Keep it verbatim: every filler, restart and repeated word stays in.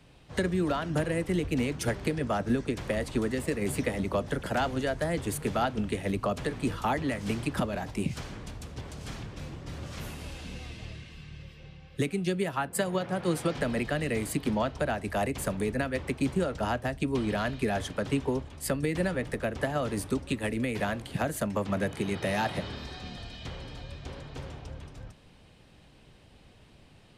Helicopter भी उड़ान भर रहे थे, लेकिन एक झटके में बादलों के एक पैच की वजह से रेसी का हेलीकॉप्टर खराब हो जाता है, जिसके बाद उनके हेलीकॉप्टर की हार्ड लैंडिंग की खबर आती है। लेकिन जब यह हादसा हुआ था तो उस वक्त अमेरिका ने रईसी की मौत पर आधिकारिक संवेदना व्यक्त की थी और कहा था कि वो ईरान की राष्ट्रपति को संवेदना व्यक्त करता है और इस दुख की घड़ी में ईरान की हर संभव मदद के लिए तैयार है।